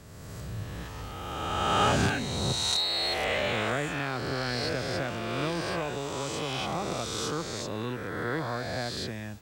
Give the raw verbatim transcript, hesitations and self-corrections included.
Right now, Ryan Steph's having no trouble whatsoever. Talk about the surface, a little bit very hard packed sand.